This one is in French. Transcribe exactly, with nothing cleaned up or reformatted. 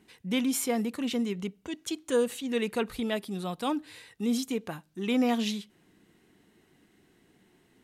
des lycéennes, des collégiennes, des, des petites filles de l'école primaire qui nous entendent, n'hésitez pas. L'énergie